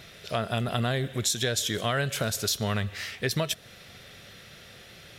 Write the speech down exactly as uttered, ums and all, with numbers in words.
And, and I would suggest to you our interest this morning is much